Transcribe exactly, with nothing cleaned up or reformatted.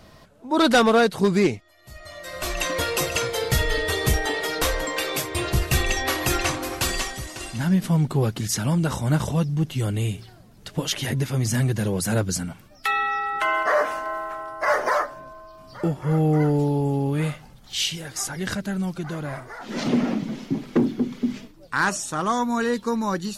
برو دمرایت خوبی. نمیفهم که وکیل سلام در خانه خود بود یا نه. تو باش که یک دفعه می زنگ دروازه را بزنم. اوه چی یک سگ خطرناک داره. السلام علیکم حاجی